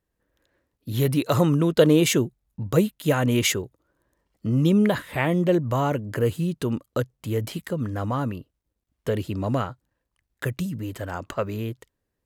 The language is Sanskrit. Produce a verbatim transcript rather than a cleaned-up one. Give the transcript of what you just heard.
यदि अहं नूतनेषु बैक्यानेषु निम्नह्याण्डल्बार् ग्रहीतुम् अत्यधिकं नमामि तर्हि मम कटीवेदना भवेत्।